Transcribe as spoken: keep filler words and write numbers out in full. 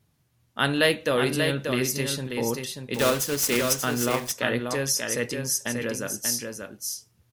Unlike the original Unlike the PlayStation, PlayStation port, port, it also saves it also unlocked saves characters, unlocked settings, and, settings results. and results.